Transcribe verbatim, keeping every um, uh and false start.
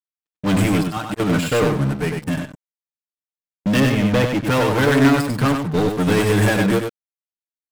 when he was not giving a show in the Big Ten. Nettie and Becky felt very nice and comfortable, for they had had a good